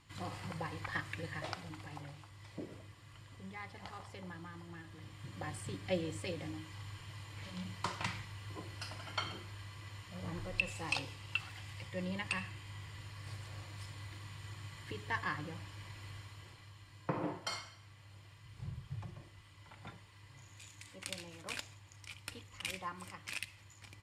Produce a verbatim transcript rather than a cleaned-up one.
ก็เอาใบผักเลยค่ะลงไปเลยคุณย่าฉันชอบเส้นมาม่ามากๆเลยบาซิเอเซดนะแล้ววันก็จะใส่ตัวนี้นะคะฟิตาอาโยจะเป็นในรสพริกไทยดำค่ะ